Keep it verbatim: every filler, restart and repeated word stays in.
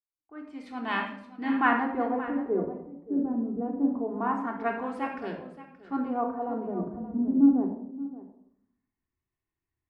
गयथि सना, नों मानो बेवहाय फैखो? सोरबा नुब्ला जोंखौ मा सानथ्रागौ जाखो? सन्देह खालामगोन। खिन्थु माबार?